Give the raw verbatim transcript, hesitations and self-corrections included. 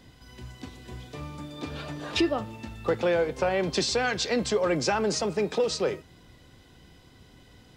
Cuba. Quickly out of time. To search into or examine something closely.